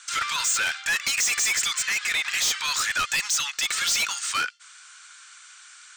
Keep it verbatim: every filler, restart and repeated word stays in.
verpassen. Der X X X Lutz Egger in Eschenbach hat an diesem Sonntag für Sie offen.